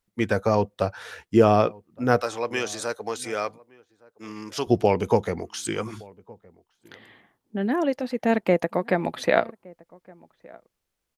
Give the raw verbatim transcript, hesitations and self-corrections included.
mitä kautta. Ja nämä taisi olla myös siis aikamoisia mm, sukupolvikokemuksia. No nämä oli tosi tärkeitä kokemuksia